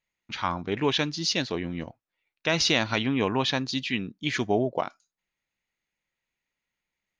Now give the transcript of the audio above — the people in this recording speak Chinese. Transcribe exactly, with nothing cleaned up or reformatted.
场为洛杉矶县所拥有，该县还拥有洛杉矶郡艺术博物馆。